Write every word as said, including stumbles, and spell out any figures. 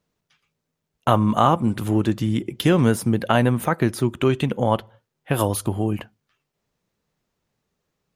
Am Abend wurde die Kirmes mit einem Fackelzug durch den Ort herausgeholt.